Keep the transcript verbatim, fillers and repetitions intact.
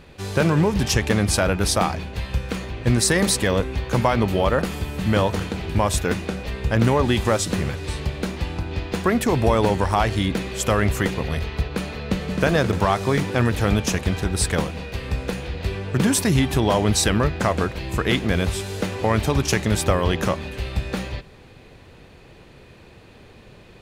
Then remove the chicken and set it aside. In the same skillet, combine the water, milk, mustard, and nor leek recipe mix. Bring to a boil over high heat, stirring frequently. Then add the broccoli and return the chicken to the skillet. Reduce the heat to low and simmer covered for eight minutes or until the chicken is thoroughly cooked.